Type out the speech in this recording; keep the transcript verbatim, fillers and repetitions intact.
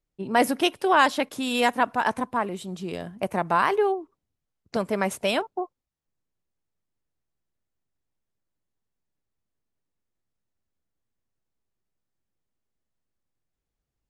Mas o que que tu acha que atrapa- atrapalha hoje em dia? É trabalho? Tu não tem mais tempo?